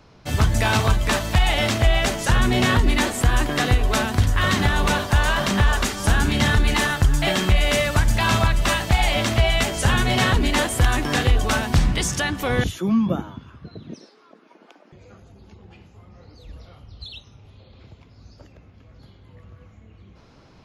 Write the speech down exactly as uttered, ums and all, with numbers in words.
Zumba.